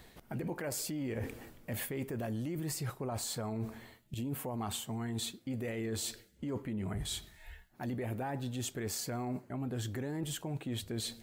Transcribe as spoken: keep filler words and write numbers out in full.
A democracia é feita da livre circulação de informações, ideias e opiniões. A liberdade de expressão é uma das grandes conquistas